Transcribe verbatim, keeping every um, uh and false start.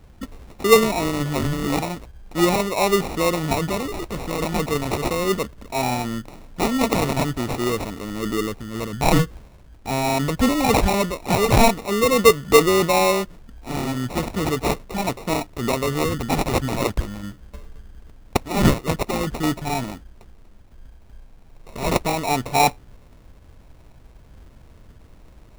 Do you have any heads? Do you have all these floating heads? I don't know if the floating heads are necessary, but, um, having like an N P C or something may be looking a little better. Um, but pretty much have, I would have a little bit bigger though, um, just because it's kind of cramped together here, but that's just my opinion. Alright, let's go to comment. So I spawned on top.